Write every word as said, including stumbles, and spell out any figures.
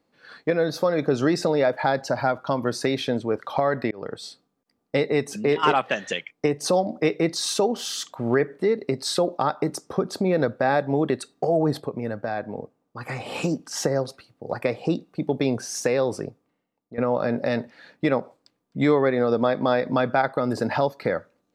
You know, it's funny because recently I've had to have conversations with car dealers. It, it's not it, authentic. It, it's so it, it's so scripted. It's so uh, it puts me in a bad mood. It's always put me in a bad mood. Like I hate salespeople. Like I hate people being salesy. You know, and and you know, you already know that my my my background is in healthcare.